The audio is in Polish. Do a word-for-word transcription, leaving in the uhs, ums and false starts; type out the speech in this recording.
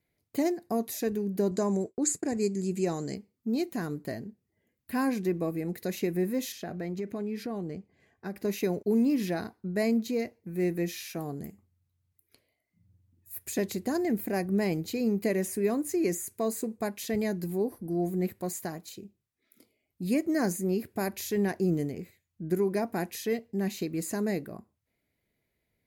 Ten odszedł do domu usprawiedliwiony, nie tamten. Każdy bowiem, kto się wywyższa, będzie poniżony, a kto się uniża, będzie wywyższony. W przeczytanym fragmencie interesujący jest sposób patrzenia dwóch głównych postaci. Jedna z nich patrzy na innych, druga patrzy na siebie samego.